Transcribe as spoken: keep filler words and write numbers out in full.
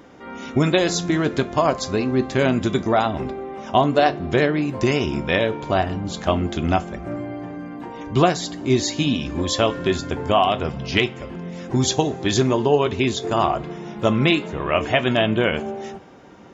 When their spirit departs, they return to the ground. On that very day their plans come to nothing. Blessed is he whose help is the God of Jacob, whose hope is in the Lord his God, the maker of heaven and earth,